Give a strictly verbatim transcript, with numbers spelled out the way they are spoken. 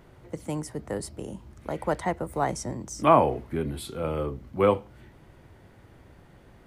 The things would those be? Like what type of license? Oh, goodness. Uh, well,